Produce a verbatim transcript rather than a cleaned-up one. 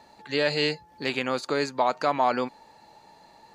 लिया है, लेकिन उसको इस बात का मालूम